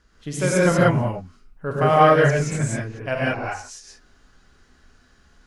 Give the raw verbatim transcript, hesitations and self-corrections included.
She says, "Come home. Her father has consented at last."